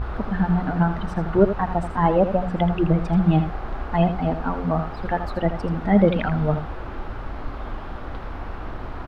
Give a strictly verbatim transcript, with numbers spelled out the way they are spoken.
kepahaman orang tersebut atas ayat yang sedang dibacanya, ayat-ayat Allah, surat-surat cinta dari Allah.